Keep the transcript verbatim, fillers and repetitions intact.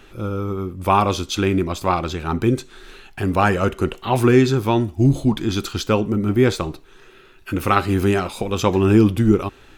uh, waar als het selenium als het ware zich aan bindt. En waar je uit kunt aflezen van hoe goed is het gesteld met mijn weerstand. En dan vraag je je van ja, god, dat zal wel een heel duur